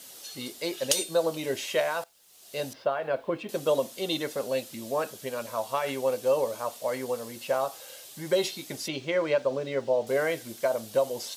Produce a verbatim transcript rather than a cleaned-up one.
the eight, an eight millimeter shaft inside. Now, of course, you can build them any different length you want, depending on how high you want to go or how far you want to reach out. You basically can see here we have the linear ball bearings. We've got them double